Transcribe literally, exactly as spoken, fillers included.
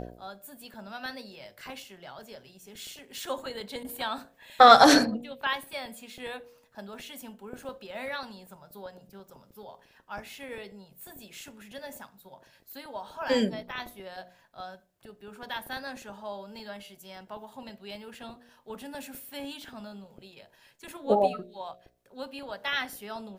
呃，自己可能慢慢的也开始了解了一些社社会的真相，我就发现其实很多事情不是说别人让你怎么做你就怎么做，而是你自己是不是真的想做。所以我后来在大学、嗯、呃，就比如说大三的时候那段时间，包括后面读研究生，我真的是非常的努力，就是我比我、哦、我比我大学要努